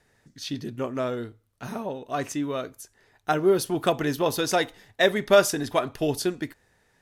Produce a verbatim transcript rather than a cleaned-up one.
she did not know how I T worked. And we were a small company as well. So it's like every person is quite important because